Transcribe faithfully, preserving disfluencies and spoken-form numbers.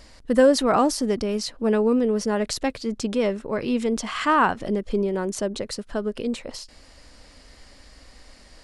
But those were also the days when a woman was not expected to give or even to have an opinion on subjects of public interest.